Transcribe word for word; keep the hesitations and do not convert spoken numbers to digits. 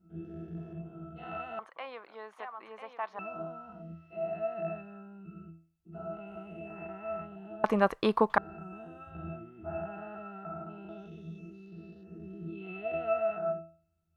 Want en je, je zegt, ja, want je zegt daar zelf... in dat eco...